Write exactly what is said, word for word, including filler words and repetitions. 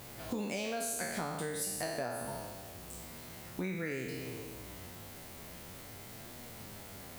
whom Amos encounters at Bethel. We read,